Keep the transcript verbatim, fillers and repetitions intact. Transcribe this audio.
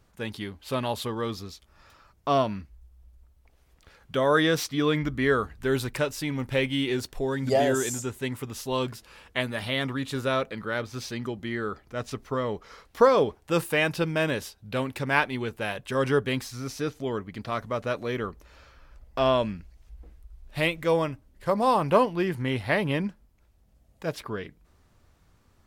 Thank you. Sun also roses. Um, Daria stealing the beer. There's a cutscene when Peggy is pouring the yes. beer into the thing for the slugs, and the hand reaches out and grabs the single beer. That's a pro. Pro, the Phantom Menace. Don't come at me with that. Jar Jar Binks is a Sith Lord. We can talk about that later. Um, Hank going, come on, don't leave me hanging. That's great.